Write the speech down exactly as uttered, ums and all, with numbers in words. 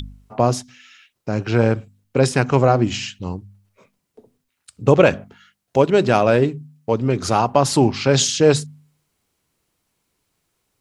zápas. Takže presne ako vravíš. No. Dobre, poďme ďalej. Poďme k zápasu šesť šesť